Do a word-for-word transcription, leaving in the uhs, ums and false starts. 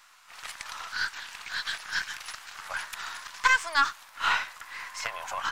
大夫呢？谢明说了，